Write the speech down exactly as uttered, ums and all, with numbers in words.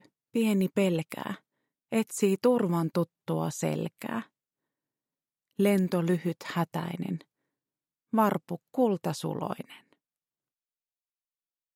pieni pelkää, etsii turvan tuttua selkää. Lento lyhyt hätäinen, varpu kultasuloinen.